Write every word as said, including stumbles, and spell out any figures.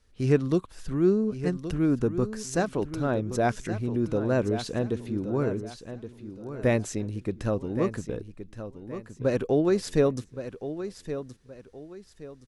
He had looked through and through the book several times after he knew the letters and a few words, fancying he could tell the look of it, but had always failed. But had always failed. But had always failed.